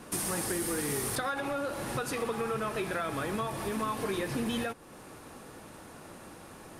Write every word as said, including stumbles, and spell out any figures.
It's my favorite. Tsaka alam mo, pansin ko pag nanonood ng K-drama, yung mga, yung mga Koreans, hindi lang